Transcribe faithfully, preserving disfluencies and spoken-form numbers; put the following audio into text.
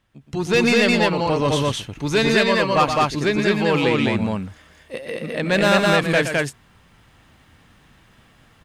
που δεν είναι μόνο ποδόσφαιρο, που δεν είναι μόνο μπάσκετ, που δεν είναι βόλεϊ μόνο. Εμένα με ευχαριστεί.